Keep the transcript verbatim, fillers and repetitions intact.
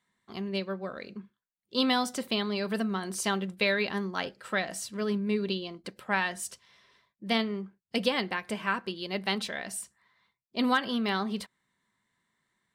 and they were worried. Emails to family over the months sounded very unlike Chris, really moody and depressed. Then, again, back to happy and adventurous. In one email, he told